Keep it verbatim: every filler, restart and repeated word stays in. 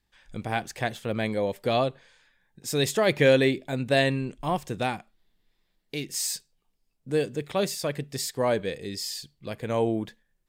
and perhaps catch Flamengo off guard. So they strike early, and then after that, it's the the closest I could describe it is like an old